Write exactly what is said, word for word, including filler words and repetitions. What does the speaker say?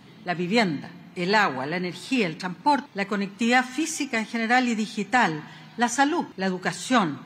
La vivienda, el agua, la energía, el transporte, la conectividad física en general y digital, la salud, la educación,